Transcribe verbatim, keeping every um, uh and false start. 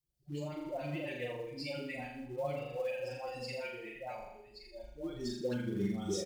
no había que oficialmente en algún lugar donde voy a hacer más de cien algo de estado, es decir, es un buen lugar.